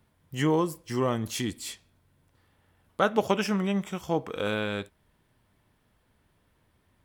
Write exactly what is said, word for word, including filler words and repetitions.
جوز جورانچیچ. بعد با خودشون میگن که خب